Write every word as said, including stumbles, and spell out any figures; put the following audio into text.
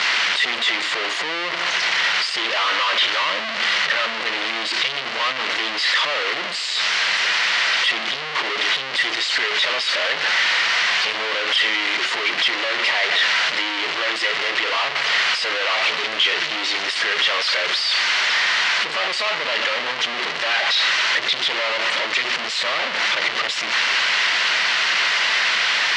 two two four four C R ninety-nine, and I'm going to use any one of these codes to input into the Spirit telescope in order to for it to locate the Rosette Nebula so that I can image it using the Spirit telescopes. If I decide that I don't want to look at that particular object in the sky, I can press the